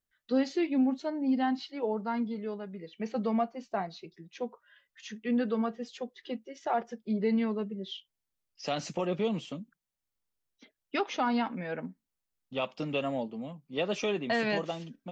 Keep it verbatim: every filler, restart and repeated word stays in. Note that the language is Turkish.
Dolayısıyla yumurtanın iğrençliği oradan geliyor olabilir. Mesela domates de aynı şekilde. Çok küçüklüğünde domates çok tükettiyse artık iğreniyor olabilir. Sen spor yapıyor musun? Yok, şu an yapmıyorum. Yaptığın dönem oldu mu? Ya da şöyle diyeyim, spordan Evet. gitme